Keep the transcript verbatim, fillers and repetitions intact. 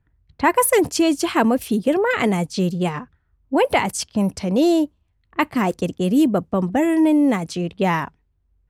ta kasance jiha mafi girma a Najeriya, wanda a cikinta ne aka ƙirƙiri babban birnin Najeriya.